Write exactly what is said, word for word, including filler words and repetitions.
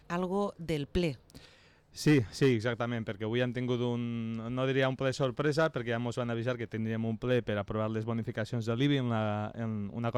algo del ple. Sí, sí, exactament, perquè avui han tingut un, no diria un ple sorpresa, perquè ja ens van avisar que tindríem un ple per aprovar les bonificacions de l'I B I, en, la, en una cosa